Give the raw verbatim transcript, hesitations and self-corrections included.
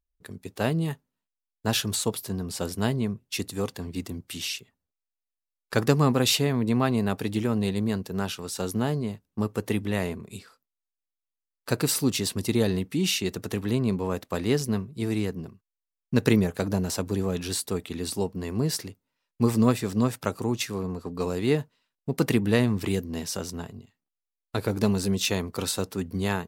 питания нашим собственным сознанием четвертым видом пищи. Когда мы обращаем внимание на определенные элементы нашего сознания, мы потребляем их. Как и в случае с материальной пищей, это потребление бывает полезным и вредным. Например, когда нас обуревают жестокие или злобные мысли, мы вновь и вновь прокручиваем их в голове, мы потребляем вредное сознание. А когда мы замечаем красоту дня